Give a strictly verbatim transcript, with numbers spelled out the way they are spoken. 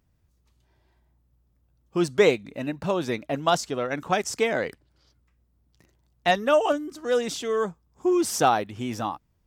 who's big and imposing and muscular and quite scary. And no one's really sure whose side he's on.